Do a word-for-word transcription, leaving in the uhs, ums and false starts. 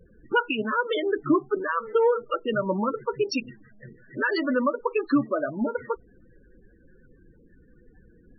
Fucking, I'm in the coop and I'm doing fucking, I'm a motherfucking chicken. Not even a motherfucking coop, but a motherfucking.